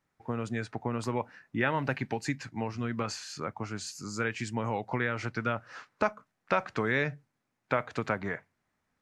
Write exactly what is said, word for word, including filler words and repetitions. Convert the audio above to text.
spokojnosť, nespokojnosť, lebo ja mám taký pocit, možno iba z, akože z rečí z môjho okolia, že teda tak, tak to je, tak to tak je.